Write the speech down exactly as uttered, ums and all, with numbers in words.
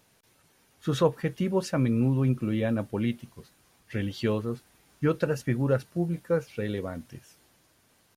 Sus objetivos a menudo incluían a políticos, religiosos y otras figuras públicas relevantes.